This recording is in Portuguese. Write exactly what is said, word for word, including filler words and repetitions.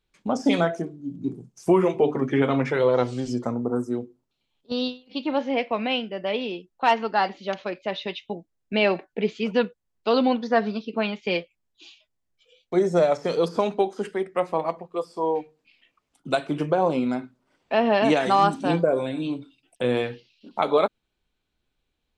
Mas assim, né? Que fuja um pouco do que geralmente a galera visita no Brasil. E o que que você recomenda daí? Quais lugares você já foi que você achou, tipo, meu, preciso, todo mundo precisa vir aqui conhecer? Pois é, assim, eu sou um pouco suspeito pra falar porque eu sou daqui de Belém, né? Aham, E aí, em nossa. Belém, é, agora